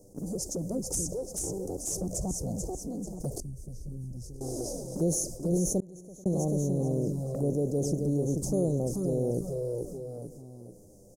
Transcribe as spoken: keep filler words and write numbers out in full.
history books, and that's what's happening. There's been some discussion on whether there should be a return of the